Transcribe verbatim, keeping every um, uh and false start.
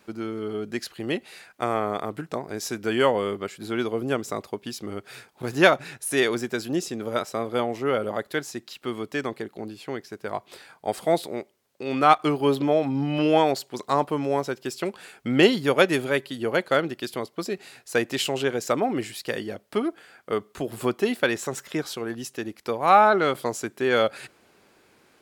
de, d'exprimer un, un bulletin. Et c'est d'ailleurs, euh, bah, je suis désolé de revenir, mais c'est un tropisme, on va dire. C'est, aux États-Unis, c'est, une vraie, c'est un vrai enjeu à l'heure actuelle, c'est qui peut voter, dans quelles conditions, et cetera. En France, on, on a heureusement moins, on se pose un peu moins cette question, mais il y aurait des vrais, il y aurait quand même des questions à se poser. Ça a été changé récemment, mais jusqu'à il y a peu, euh, pour voter, il fallait s'inscrire sur les listes électorales. Enfin, c'était. Euh,